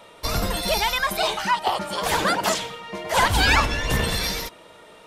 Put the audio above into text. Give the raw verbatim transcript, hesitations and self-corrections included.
けられません。